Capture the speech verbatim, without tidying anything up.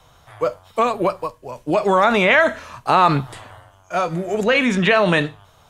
What, uh, what, what, what, we're on the air? Um, uh, ladies and gentlemen,